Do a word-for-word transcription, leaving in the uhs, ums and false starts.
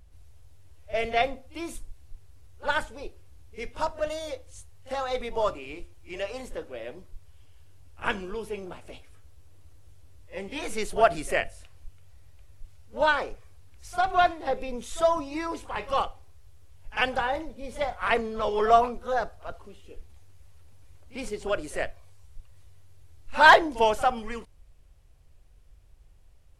And then this last week, he publicly tell everybody in the Instagram, I'm losing my faith. And this is what he says. Why? Someone had been so used by God. And then he said, I'm no longer a Christian. This is what he said. Time for some real